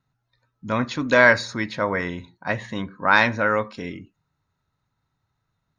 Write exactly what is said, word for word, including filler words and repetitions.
Don't you dare switch away. I think rhymes are ok.